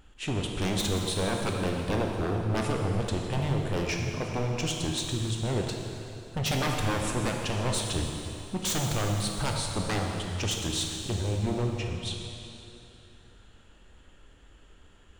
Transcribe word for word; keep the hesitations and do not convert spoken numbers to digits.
She was pleased to observe that Lady Delacour never omitted any occasion of doing justice to his merit, and she loved her for that generosity which sometimes passed the bounds of justice in her eulogiums.